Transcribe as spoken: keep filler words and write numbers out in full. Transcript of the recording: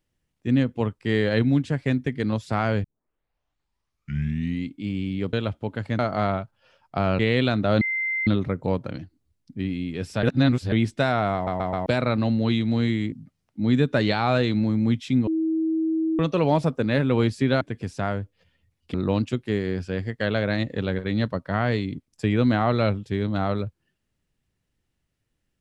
Tiene porque hay mucha gente que no sabe. Y, y yo de las pocas gente a, a que él andaba en el recodo también. Y esa entrevista perra, ¿no? Muy, muy, muy detallada y muy, muy chingón. Pronto lo vamos a tener, le voy a decir a este que sabe. Que el loncho que se deje caer la, gra la greña para acá y seguido me habla, seguido me habla.